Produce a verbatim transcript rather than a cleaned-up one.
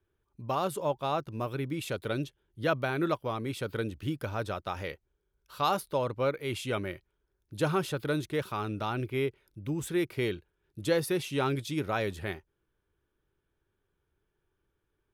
بعض اوقات مغربی شطرنج یا بین الاقوامی شطرنج بھی کہا جاتا ہے، خاص طور پر ایشیا میں، جہاں شطرنج کے خاندان کے دوسرے کھیل جیسے شطرنجی رائج ہیں۔